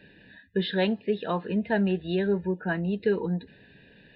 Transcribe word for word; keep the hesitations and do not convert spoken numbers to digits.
beschränkt sich auf intermediäre Vulkanite und